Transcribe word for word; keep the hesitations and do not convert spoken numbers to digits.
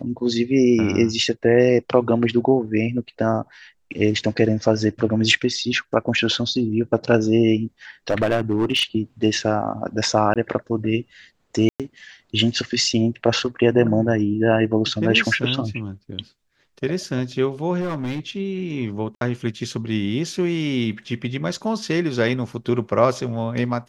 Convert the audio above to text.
Inclusive, Ah, existe até programas do governo que tá, eles estão querendo fazer programas específicos para a construção civil, para trazer trabalhadores que, dessa, dessa área para poder ter gente suficiente para suprir a demanda aí da evolução das construções. interessante, Matheus. Interessante. Eu vou realmente voltar a refletir sobre isso e te pedir mais conselhos aí no futuro próximo, hein,